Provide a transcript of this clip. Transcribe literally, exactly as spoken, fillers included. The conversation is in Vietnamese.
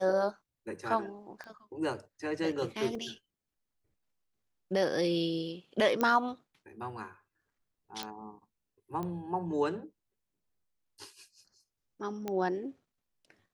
Được. Đợi chờ không, không, không cũng được. Chơi chơi ngược từ đi. Đợi đợi mong. Đợi mong à? à mong mong muốn. Mong muốn.